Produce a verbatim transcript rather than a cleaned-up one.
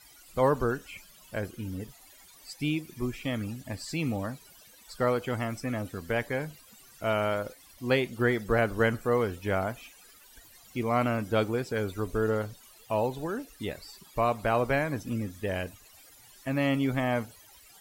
Thora Birch as Enid, Steve Buscemi as Seymour, Scarlett Johansson as Rebecca, uh, late great Brad Renfro as Josh, Ilana Douglas as Roberta Allsworth, yes, Bob Balaban as Enid's dad, and then you have